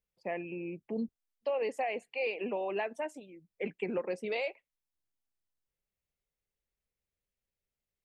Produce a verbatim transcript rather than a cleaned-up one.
O sea, el punto de esa es que lo lanzas y el que lo recibe